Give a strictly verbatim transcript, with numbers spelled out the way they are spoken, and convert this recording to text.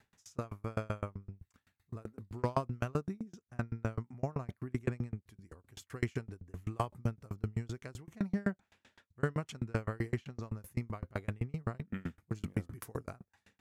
of um, like broad melodies and uh, more like really getting into the orchestration, the development of the music, as we can hear very much in the variations on the theme by Paganini, right? Mm-hmm. Which is yeah. before that.